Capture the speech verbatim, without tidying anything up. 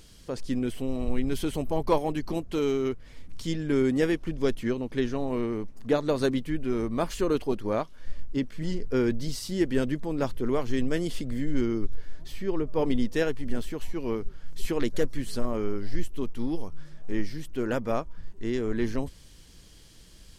parce qu'ils ne, sont, ils ne se sont pas encore rendus compte euh, qu'il euh, n'y avait plus de voitures. Donc les gens euh, gardent leurs habitudes, euh, marchent sur le trottoir. Et puis euh, d'ici, eh bien, du pont de l'Arteloire, j'ai une magnifique vue euh, sur le port militaire et puis bien sûr sur, euh, sur les Capucins, euh, juste autour et juste là-bas. Et euh, les gens